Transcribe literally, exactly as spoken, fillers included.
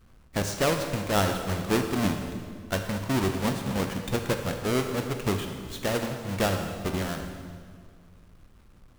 As scouts and guides were in great beneath me, I concluded once more to take up my old avocation of scouting and guiding for the Army.